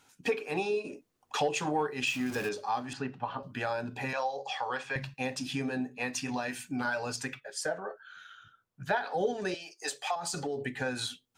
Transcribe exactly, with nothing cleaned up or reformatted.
Pick any culture war issue that is obviously beyond the pale, horrific, anti-human, anti-life, nihilistic, et cetera. That only is possible because